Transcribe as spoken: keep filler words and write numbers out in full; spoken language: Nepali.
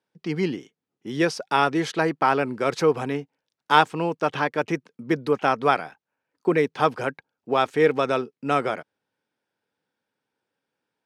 तिमीले यस आदेशलाई पालन गर्छौ भने आफ्नो तथाकथित विद्वताद्वारा कुनै थपघट वा फेरबदल नगर।